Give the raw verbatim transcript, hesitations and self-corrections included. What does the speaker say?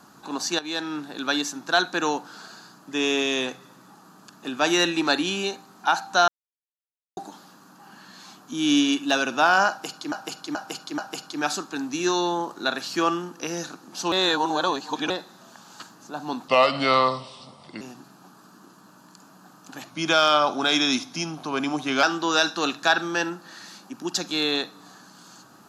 conocía bien el Valle Central, pero de el Valle del Limarí hasta poco. Y la verdad es que es que es que es que me ha sorprendido la región, es sobre las montañas, eh, respira un aire distinto. Venimos llegando de Alto del Carmen y pucha que